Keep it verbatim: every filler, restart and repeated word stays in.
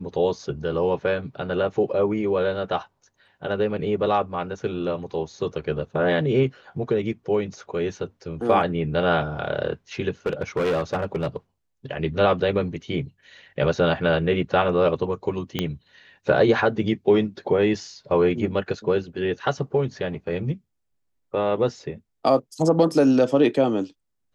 متوسط ده اللي هو فاهم، انا لا فوق قوي ولا انا تحت. انا دايما ايه بلعب مع الناس المتوسطه كده، فيعني ايه ممكن اجيب بوينتس كويسه امم. تنفعني ان انا تشيل الفرقه شويه. اصل احنا كنا يعني بنلعب دايما بتيم. يعني مثلا احنا النادي بتاعنا ده يعتبر كله تيم، فاي حد يجيب بوينت كويس او يجيب مركز كويس بيتحسب بوينتس، يعني فاهمني. فبس يعني. اه، تحسب بونت للفريق كامل.